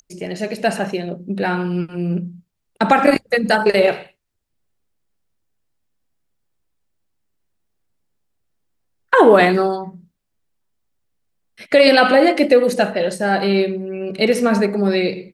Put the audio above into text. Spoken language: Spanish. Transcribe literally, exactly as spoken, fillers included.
Cristian? O sea, ¿qué estás haciendo? En plan, aparte de intentar leer. Ah, bueno. Claro, ¿y en la playa qué te gusta hacer? O sea, em, ¿eres más de como de